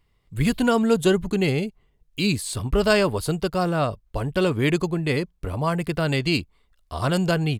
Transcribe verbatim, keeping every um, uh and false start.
వియత్నాంలో జరుపుకునే ఈ సంప్రదాయ వసంతకాల పంటల వేడుకకుండే ప్రామాణికత అనేది ఆనందాన్ని